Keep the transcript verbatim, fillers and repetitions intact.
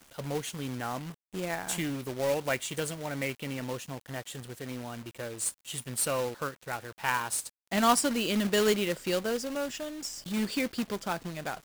emotionally numb yeah. to the world. Like, she doesn't want to make any emotional connections with anyone because she's been so hurt throughout her past. And also the inability to feel those emotions. You hear people talking about